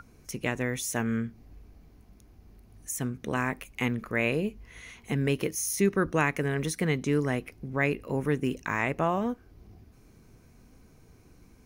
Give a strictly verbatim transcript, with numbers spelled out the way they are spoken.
together some some black and gray and make it super black. And then I'm just going to do like right over the eyeball.